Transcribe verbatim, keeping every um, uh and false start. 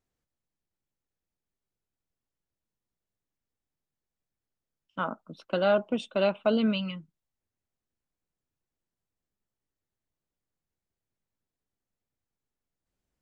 Ah, se calhar, pois, se calhar é falha minha.